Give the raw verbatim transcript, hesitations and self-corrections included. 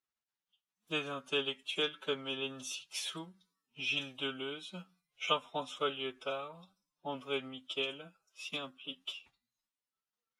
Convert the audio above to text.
Des intellectuels comme Hélène Cixous, Gilles Deleuze, Jean-François Lyotard, André Miquel s'y impliquent.